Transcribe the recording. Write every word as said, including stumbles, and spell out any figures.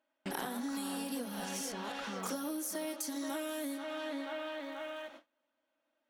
I need yours closer to mine.